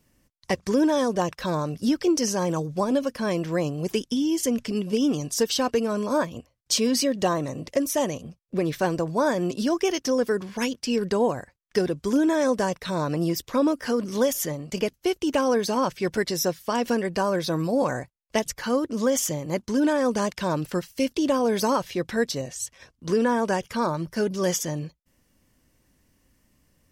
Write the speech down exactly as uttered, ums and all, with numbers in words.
At Blue Nile dot com, you can design a one-of-a-kind ring with the ease and convenience of shopping online. Choose your diamond and setting. When you find the one, you'll get it delivered right to your door. Go to Blue Nile dot com and use promo code LISTEN to get fifty dollars off your purchase of five hundred dollars or more. That's code LISTEN at Blue Nile dot com for fifty dollars off your purchase. Blue Nile dot com, code LISTEN.